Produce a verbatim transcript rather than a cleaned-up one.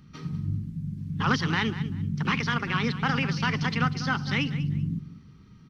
Now listen, men. To make us out of a guy, it's better leave a sack of touching up yourself, see?